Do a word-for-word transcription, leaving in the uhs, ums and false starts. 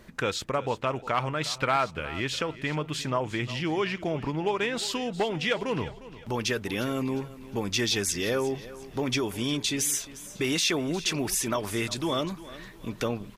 para botar o carro na estrada. Este é o tema do Sinal Verde de hoje com o Bruno Lourenço. Bom dia, Bruno. Bom dia, Adriano. Bom dia, Gesiel. Bom dia, ouvintes. Bem, este é o último Sinal Verde do ano, então